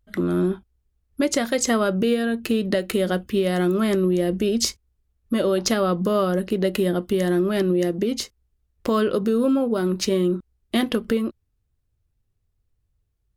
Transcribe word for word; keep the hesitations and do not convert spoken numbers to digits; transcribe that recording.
Me cakke cawa abiro ki dakika pyera angwen wiye abic, me o cawa aboro ki dakika pyera angwen wiye abic, pol obi umo wang ceng ento piny